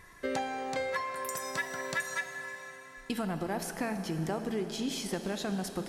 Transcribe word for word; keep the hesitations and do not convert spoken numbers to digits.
Iwona Borawska, dzień dobry. Dziś zapraszam na spotkanie